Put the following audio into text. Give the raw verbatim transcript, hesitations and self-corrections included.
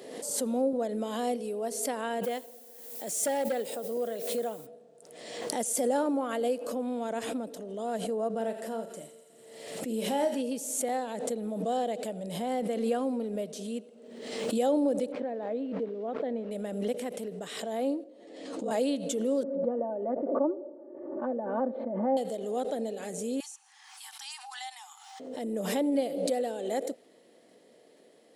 السمو والمعالي والسعادة، السادة الحضور الكرام، السلام عليكم ورحمة الله وبركاته. في هذه الساعة المباركة من هذا اليوم المجيد، يوم ذكرى العيد الوطني لمملكة البحرين وعيد جلوس جلالتكم على عرش هذا الوطن العزيز، يطيب لنا أن نهنئ جلالتكم